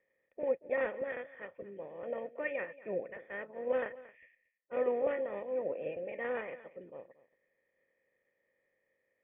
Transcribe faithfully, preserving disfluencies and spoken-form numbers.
พูดยากมากค่ะคุณหมอ เราก็อยากอยู่นะคะ เพราะว่าเรารู้ว่าน้องอยู่เองไม่ได้ค่ะคุณหมอ